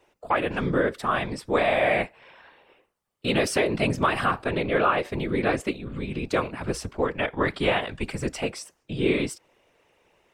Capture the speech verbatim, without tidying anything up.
quite a number of times where, you know, certain things might happen in your life and you realize that you really don't have a support network yet because it takes years